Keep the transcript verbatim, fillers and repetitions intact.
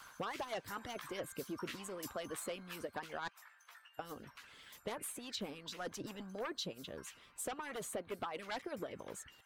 Why buy a compact disc if you could easily play the same music on your iPhone? That sea change led to even more changes. Some artists said goodbye to record labels.